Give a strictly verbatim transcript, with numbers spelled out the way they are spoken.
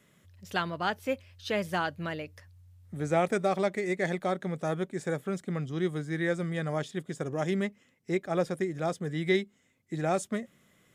इस्लामाबाद से शहजाद मलिक। वज़ारत दाखिला के एक अहलकार के मुताबिक इस रेफरेंस की मंजूरी वज़ीर-ए-आज़म मियां नवाज शरीफ की सरबराही में एक आला सतही इजलास में दी गई। इजलास में